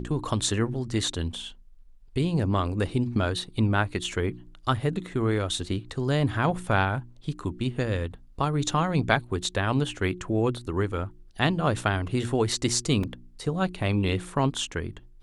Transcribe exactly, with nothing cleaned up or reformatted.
to a considerable distance. Being among the hindmost in Market Street, I had the curiosity to learn how far he could be heard by retiring backwards down the street towards the river, and I found his voice distinct till I came near Front Street.